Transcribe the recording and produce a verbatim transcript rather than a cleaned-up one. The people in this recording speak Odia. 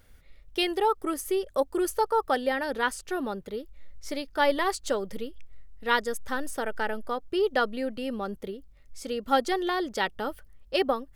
କେନ୍ଦ୍ର କୃଷି ଓ କୃଷକ କଲ୍ୟାଣ ରାଷ୍ଟ୍ରମନ୍ତ୍ରୀ ଶ୍ରୀ କୈଲାଶ ଚୌଧୁରୀ, ରାଜସ୍ଥାନ ସରକାରଙ୍କ ପିଡବ୍ଲ୍ୟୁଡି ମନ୍ତ୍ରୀ ଶ୍ରୀ ଭଜନଲାଲ ଜାଟଭ ଏବଂ